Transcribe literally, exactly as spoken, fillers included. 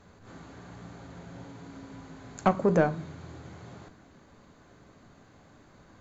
А куда?